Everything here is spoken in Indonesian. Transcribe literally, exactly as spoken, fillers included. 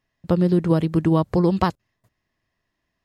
pemilu dua ribu dua puluh empat.